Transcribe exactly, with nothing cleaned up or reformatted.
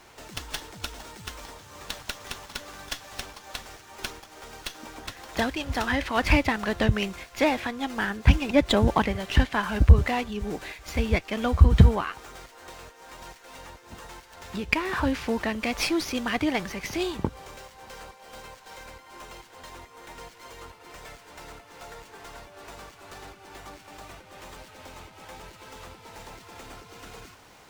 酒店就喺火車站嘅對面，只係瞓一晚。聽日一早我哋就出發去貝加爾湖四日嘅 local tour。而家去附近嘅超市買啲零食先。